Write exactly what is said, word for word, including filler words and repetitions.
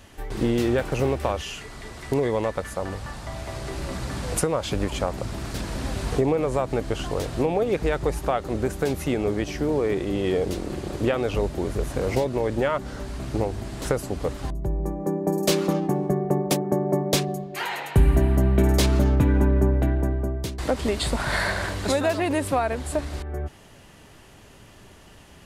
І я кажу: Наташ, ну і вона так само. Це наші дівчата. І ми назад не пішли. Ну, ми їх якось так дистанційно відчули, і я не жалкую за це. Жодного дня, ну, все супер. Отлично. Мы даже и не сваримся.